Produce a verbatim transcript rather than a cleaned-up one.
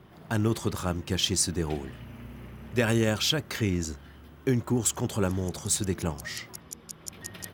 un autre drame caché se déroule. Derrière chaque crise, une course contre la montre se déclenche.